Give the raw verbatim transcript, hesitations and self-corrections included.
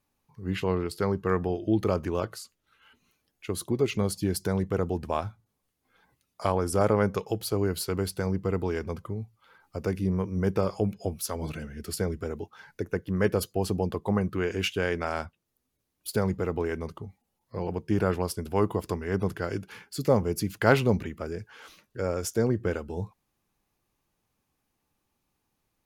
vyšlo, že Stanley Parable Ultra Deluxe, čo v skutočnosti je Stanley Parable dva, ale zároveň to obsahuje v sebe Stanley Parable jednotku a takým meta, oh, oh, samozrejme, je to Stanley Parable, tak takým meta spôsobom to komentuje ešte aj na Stanley Parable jednotku. Lebo ty hráš vlastne dvojku a v tom je jednotka. Sú tam veci, v každom prípade uh, Stanley Parable